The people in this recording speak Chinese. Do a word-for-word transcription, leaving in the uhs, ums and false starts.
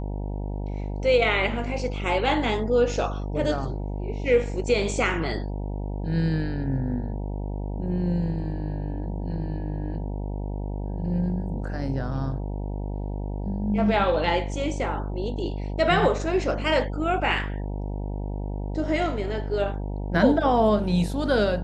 对呀，然后他是台湾男歌手，他的祖籍是福建厦门。嗯嗯嗯嗯，我看一下啊，要不要我来揭晓谜底？要不然我说一首他的歌吧，就很有名的歌。难道你说的